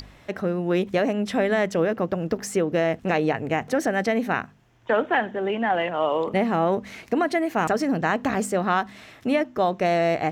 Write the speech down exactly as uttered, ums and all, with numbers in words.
佢會有興趣咧做一個棟篤笑嘅藝人嘅。早晨啊 Jennifer。早晨 Selena 你好。你好。咁啊 Jennifer，首先同大家介紹下呢一個嘅誒